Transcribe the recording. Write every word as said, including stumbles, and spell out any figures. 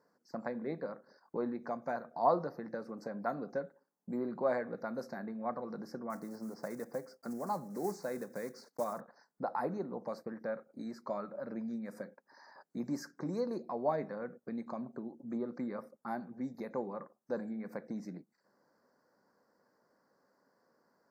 Sometime later, while we compare all the filters, once I am done with it, we will go ahead with understanding what are all the disadvantages and the side effects. And one of those side effects for the ideal low pass filter is called a ringing effect. It is clearly avoided when you come to B L P F, and we get over the ringing effect easily.